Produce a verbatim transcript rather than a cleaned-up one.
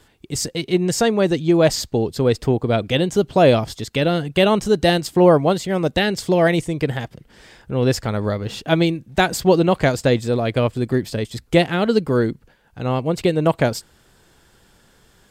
It's in the same way that U S sports always talk about get into the playoffs, just get on, get onto the dance floor, and once you're on the dance floor, anything can happen, and all this kind of rubbish. I mean, that's what the knockout stages are like after the group stage. Just get out of the group, and uh, once you get in the knockouts,